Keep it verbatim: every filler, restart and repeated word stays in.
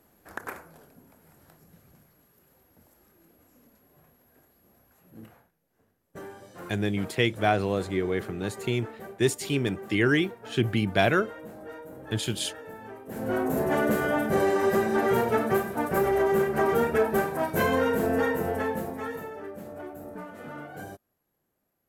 And then you take Vasilevsky away from this team. This team, in theory, should be better and should...